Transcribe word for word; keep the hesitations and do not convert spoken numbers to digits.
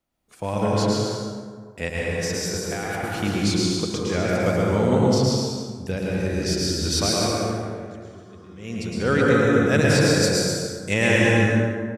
Fathers, and it says that after he was put to death by the Romans, that his disciple remains a very good, and then it says, and